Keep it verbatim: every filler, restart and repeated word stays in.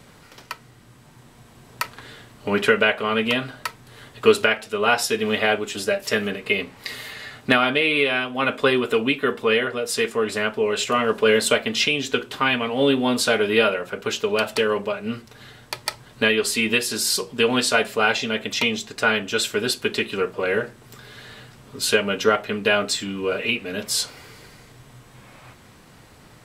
When we turn it back on again, it goes back to the last setting we had, which was that ten minute game. Now I may uh, want to play with a weaker player, let's say for example, or a stronger player, so I can change the time on only one side or the other. If I push the left arrow button, now you'll see this is the only side flashing. I can change the time just for this particular player. Let's say I'm going to drop him down to uh, eight minutes.